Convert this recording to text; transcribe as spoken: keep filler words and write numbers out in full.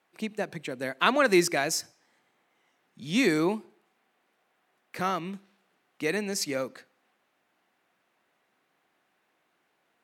Keep that picture up there. I'm one of these guys. You come, get in this yoke.